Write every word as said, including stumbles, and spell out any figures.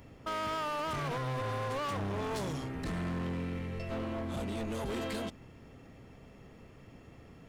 How do you know we've come?